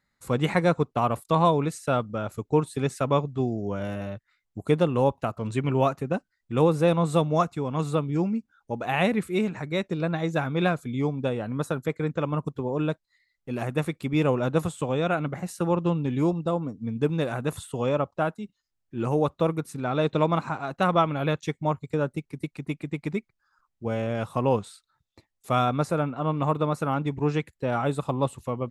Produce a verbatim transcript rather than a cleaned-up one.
فدي حاجة كنت عرفتها، ولسه ب- في كورس لسه باخده آه، وكده، اللي هو بتاع تنظيم الوقت ده، اللي هو ازاي انظم وقتي وانظم يومي، وابقى عارف ايه الحاجات اللي انا عايز اعملها في اليوم ده. يعني مثلا فاكر انت لما انا كنت بقول لك الاهداف الكبيرة والاهداف الصغيرة، انا بحس برضو ان اليوم ده من من ضمن الاهداف الصغيرة بتاعتي، اللي هو التارجتس اللي عليا، طالما انا حققتها بعمل عليها تشيك مارك كده، تك تك تك تك تك وخلاص. فمثلا انا النهارده مثلا عندي بروجكت عايز اخلصه،